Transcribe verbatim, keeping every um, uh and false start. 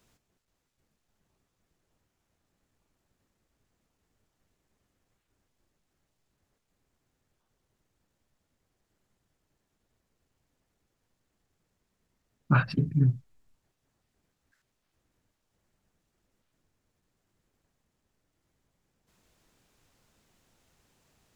Ah, sí, sí.